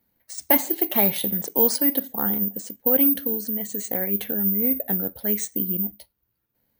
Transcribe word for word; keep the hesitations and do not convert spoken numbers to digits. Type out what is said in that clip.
Specifications also define the supporting tools necessary to remove and replace the unit.